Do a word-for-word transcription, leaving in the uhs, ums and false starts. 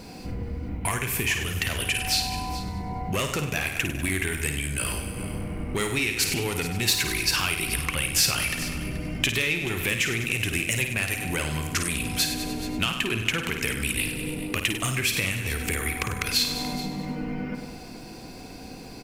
Artificial Intelligence. Welcome back to Weirder Than You Know, where we explore the mysteries hiding in plain sight. Today we're venturing into the enigmatic realm of dreams, not to interpret their meaning, but to understand their very purpose.